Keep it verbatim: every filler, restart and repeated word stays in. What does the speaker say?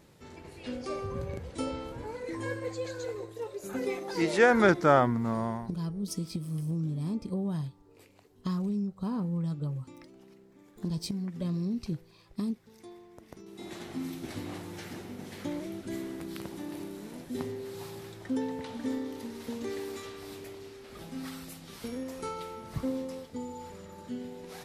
Idziemy tam, no. Ngabuze kivuvumira nti owaayi awenyuka awolagawa nga kimuddamu nti